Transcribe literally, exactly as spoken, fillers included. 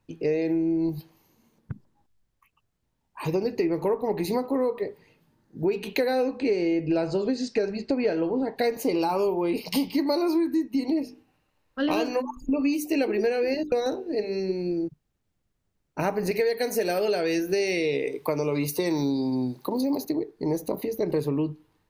en... Ay, ¿dónde te? Me acuerdo, como que sí me acuerdo que... Güey, qué cagado que las dos veces que has visto Villalobos ha cancelado, güey. ¿Qué, qué mala suerte tienes? Ah, Hola. no, ¿lo viste la primera vez, ¿verdad? En... Ah, pensé que había cancelado la vez de... Cuando lo viste en... ¿Cómo se llama este güey? En esta fiesta en Resolute.